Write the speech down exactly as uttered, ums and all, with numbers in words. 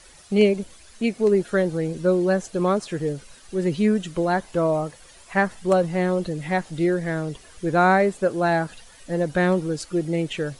Nig, equally friendly, though less demonstrative, was a huge black dog, half bloodhound and half deerhound, with eyes that laughed and a boundless good nature.